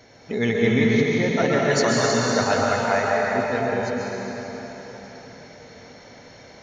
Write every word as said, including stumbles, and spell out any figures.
Die Ölchemie spielt eine besonders gute Haltbarkeit der Blüte.